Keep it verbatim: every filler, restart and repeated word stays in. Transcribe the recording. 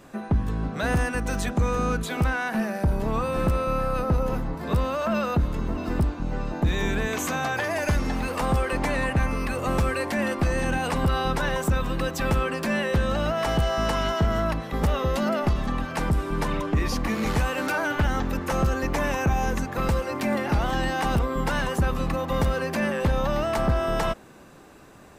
मैंने तुझको चुना है ओ, ओ, तेरे सारे रंग ओढ़ के डंग ओढ़ के तेरा हुआ मैं सबको छोड़ के ओ, ओ, इश्क नहीं करना नाप तोल के राज खोल के आया हूँ मैं सबको बोल के।